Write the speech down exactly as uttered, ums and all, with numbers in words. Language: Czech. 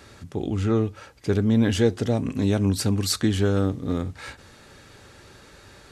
použil termín, že teda Jan Lucemburský, že